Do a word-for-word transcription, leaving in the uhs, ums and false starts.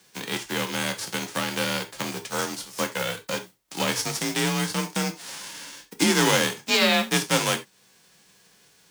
and H B O Max have been trying to come to terms with like a, a licensing deal or something. Either way, yeah, it's been like